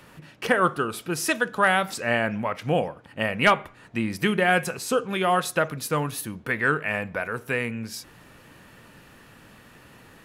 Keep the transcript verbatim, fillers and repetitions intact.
character-specific crafts, and much more. And yup, these doodads certainly are stepping stones to bigger and better things.